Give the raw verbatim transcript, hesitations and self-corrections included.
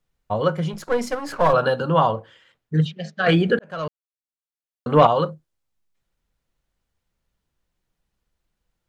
aula que a gente se conheceu em escola, né? Dando aula. Eu tinha saído daquela dando aula.